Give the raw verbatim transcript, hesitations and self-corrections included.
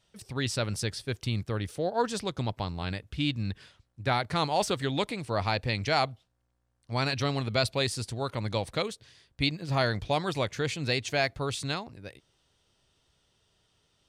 three seven six, one five three four, or just look them up online at peden dot com. Also, if you're looking for a high-paying job, why not join one of the best places to work on the Gulf Coast? Peden is hiring plumbers, electricians, H V A C personnel. They